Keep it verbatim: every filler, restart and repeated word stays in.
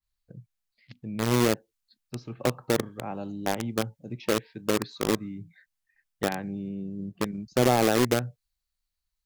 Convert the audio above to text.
إن هي تصرف أكتر على اللعيبة، أديك شايف في الدوري السعودي يعني يمكن سبع لعيبة